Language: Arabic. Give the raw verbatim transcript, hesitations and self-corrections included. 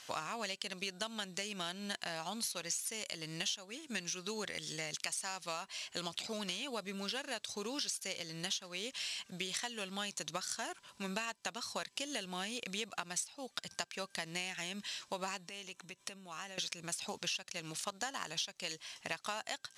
وقعة، ولكن بيتضمن دايما عنصر السائل النشوي من جذور الكاسافا المطحونة، وبمجرد خروج السائل النشوي بيخلوا المي تتبخر، ومن بعد تبخر كل المي بيبقى مسحوق التابيوكا الناعم، وبعد ذلك بتتم معالجة المسحوق بالشكل المفضل على شكل رقائق